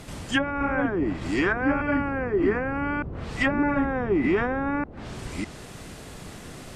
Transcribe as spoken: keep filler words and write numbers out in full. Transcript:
Yay! Yay! Yeah! Yay! Yeah!